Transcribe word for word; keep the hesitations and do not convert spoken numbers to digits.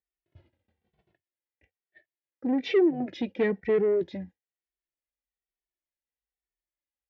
включи мультики о природе